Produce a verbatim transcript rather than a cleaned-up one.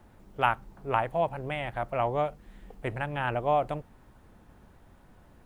หลากหลายพ่อพันแม่ครับเราก็เป็นพนักงานแล้วก็ต้อง